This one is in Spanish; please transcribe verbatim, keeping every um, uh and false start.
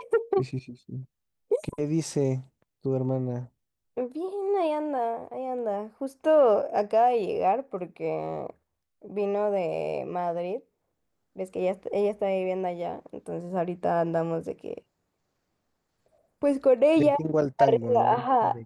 Sí, sí, sí, sí. ¿Qué dice tu hermana? Bien, ahí anda, ahí anda. Justo acaba de llegar porque vino de Madrid. Ves que ella, est- ella está viviendo allá. Entonces ahorita andamos de que, pues con De ella. tingo al tango, Arriba, ¿no? ajá.